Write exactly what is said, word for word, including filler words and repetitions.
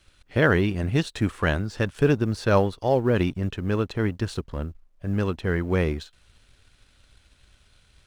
Harry and his two friends had fitted themselves already into military discipline and military ways.